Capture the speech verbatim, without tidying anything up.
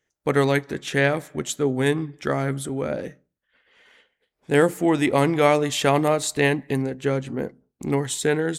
but are like the chaff which the wind drives away. Therefore the ungodly shall not stand in the judgment, nor sinners